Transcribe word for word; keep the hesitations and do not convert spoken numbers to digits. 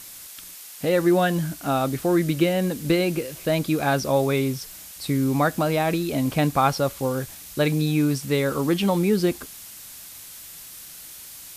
Hey everyone, uh, before we begin, big thank you as always to Mark Malyari and Ken Pasa for letting me use their original music